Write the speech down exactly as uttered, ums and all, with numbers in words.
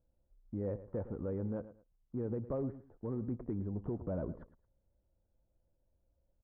Yeah, definitely. And that, you know, they both, one of the big things, and we'll talk about that with